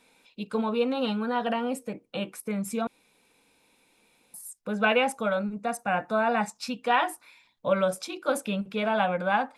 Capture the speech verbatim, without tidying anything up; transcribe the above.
y como vienen en una gran este, extensión, pues varias coronitas para todas las chicas o los chicos, quien quiera, la verdad.